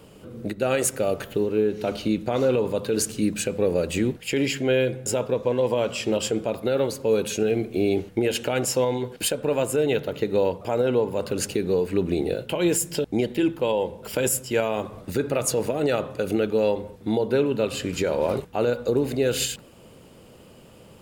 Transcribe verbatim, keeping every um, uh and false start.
Gdańska, który taki panel obywatelski przeprowadził. Chcieliśmy zaproponować naszym partnerom społecznym i mieszkańcom przeprowadzenie takiego panelu obywatelskiego w Lublinie. To jest nie tylko kwestia wypracowania pewnego modelu dalszych działań, ale również